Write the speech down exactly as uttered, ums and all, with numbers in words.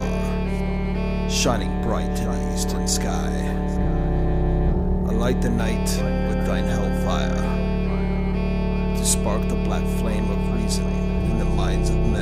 shining bright in the eastern sky. Alight the night with thine hellfire, to spark the black flame of reason in the minds of men.